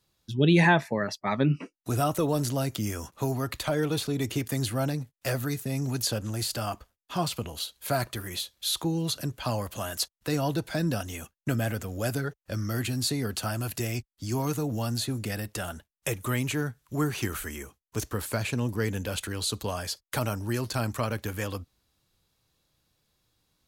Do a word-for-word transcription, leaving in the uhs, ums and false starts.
What do you have for us, Bhavin? Without the ones like you, who work tirelessly to keep things running, everything would suddenly stop. Hospitals, factories, schools, and power plants, they all depend on you. No matter the weather, emergency, or time of day, you're the ones who get it done. At Grainger, we're here for you. With professional-grade industrial supplies, count on real-time product availability.